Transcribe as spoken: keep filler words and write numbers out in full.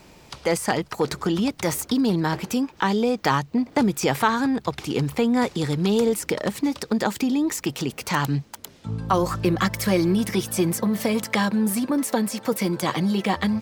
Deshalb protokolliert das E-Mail-Marketing alle Daten, damit Sie erfahren, ob die Empfänger ihre Mails geöffnet und auf die Links geklickt haben. Auch im aktuellen Niedrigzinsumfeld gaben siebenundzwanzig Prozent der Anleger an,